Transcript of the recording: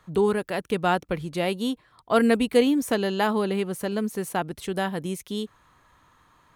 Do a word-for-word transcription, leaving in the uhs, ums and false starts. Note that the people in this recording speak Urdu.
دو رکعت کے بعد پڑھی جائے گی اور نبی کریم صلی اللہ علیہ وسلم سے ثابت شدہ حدیث کی